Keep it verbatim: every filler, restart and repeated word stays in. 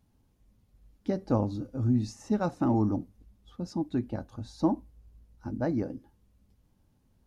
quatorze rue Séraphin Ollon, soixante-quatre, cent à Bayonne